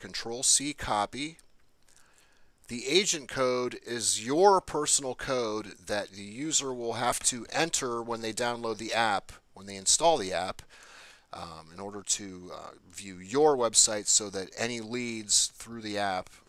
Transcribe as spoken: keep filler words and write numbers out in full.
Control C, copy. The agent code is your personal code that the user will have to enter when they download the app, when they install the app, um, in order to uh, view your website so that any leads through the app